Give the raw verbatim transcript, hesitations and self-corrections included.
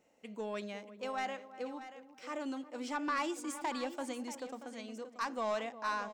vergonha. Eu era, eu, cara, eu, não, eu jamais estaria fazendo isso que eu tô fazendo agora, há